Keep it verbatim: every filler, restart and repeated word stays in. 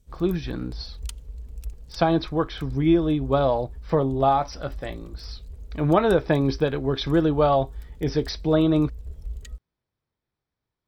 conclusions. Science works really well for lots of things. And one of the things that it works really well is explaining